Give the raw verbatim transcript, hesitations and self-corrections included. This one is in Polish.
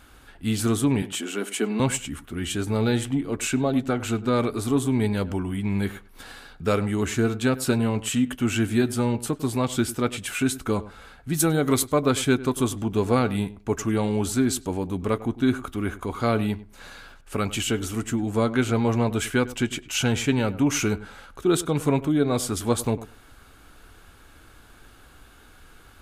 i zrozumieć, że w ciemności, w której się znaleźli, otrzymali także dar zrozumienia bólu innych. Dar miłosierdzia cenią ci, którzy wiedzą, co to znaczy stracić wszystko, widzą, jak rozpada się to, co zbudowali, poczują łzy z powodu braku tych, których kochali. Franciszek zwrócił uwagę, że można doświadczyć trzęsienia duszy, które skonfrontuje nas z własną